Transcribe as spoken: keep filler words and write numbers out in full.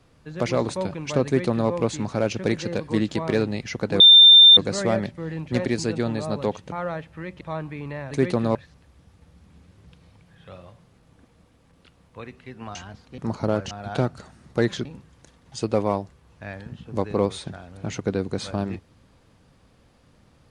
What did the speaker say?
Пожалуйста, что ответил на вопрос Махараджа Парикшита великий преданный Шукадева Госвами, непревзойденный знаток, ответил на вопрос Махарадж. Итак, Парикшит задавал вопросы о Шукадева Госвами.